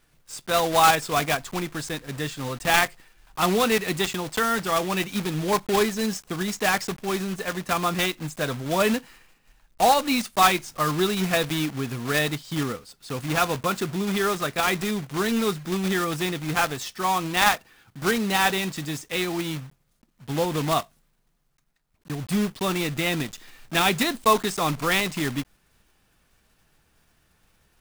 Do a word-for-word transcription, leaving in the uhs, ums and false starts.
spell-wise, so I got twenty percent additional attack. I wanted additional turns, or I wanted even more poisons, three stacks of poisons every time I'm hit instead of one. All these fights are really heavy with red heroes. So if you have a bunch of blue heroes like I do, bring those blue heroes in. If you have a strong Nat, bring Nat in to just AoE blow them up. You'll do plenty of damage. Now I did focus on Brand here because